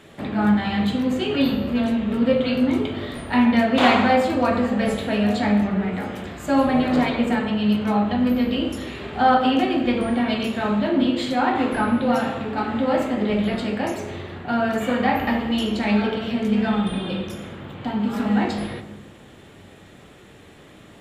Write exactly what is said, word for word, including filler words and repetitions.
ఉన్నాయని చూసి we'll, we'll do the treatment and uh, we'll advise you what is best for your child matter. So when your child is having any problem with the teeth, uh, even if they don't have any problem, make sure you come to our, you come to us for the regular checkups uh, so that అది మీ చైల్డ్కి హెల్తీగా ఉంటుంది. Thank you so much.